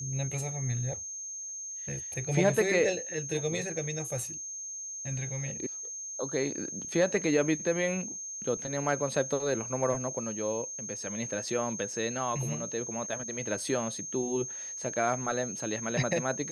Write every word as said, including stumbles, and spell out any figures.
una empresa familiar. Este, como que Fíjate fue que, el, el- entre comillas, el camino fácil, entre comillas. ok, fíjate que yo a mí también, yo tenía un mal concepto de los números, ¿no? Cuando yo empecé administración, pensé, no, ¿cómo no Ujú. te, cómo te vas a meter en administración? Si tú sacabas mal en- salías mal en matemáticas.